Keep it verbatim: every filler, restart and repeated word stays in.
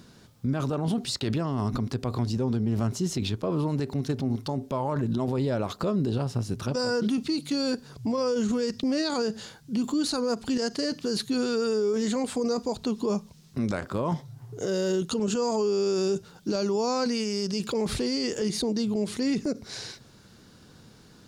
Maire d'Alençon, puis ce qui est bien, hein, comme tu n'es pas candidat en deux mille vingt-six, c'est que j'ai pas besoin de décompter ton temps de parole et de l'envoyer à l'Arcom. Déjà, ça, c'est très bah, pratique. Depuis que moi, je voulais être maire, du coup, ça m'a pris la tête parce que euh, les gens font n'importe quoi. D'accord. Euh, comme genre, euh, la loi, les, les pamphlets, ils sont dégonflés.